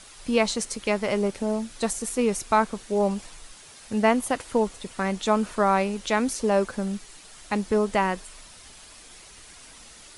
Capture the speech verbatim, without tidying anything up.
the ashes together a little, just to see a spark of warmth, and then set forth to find John Fry, Jem Slocum, and Bill Dadds.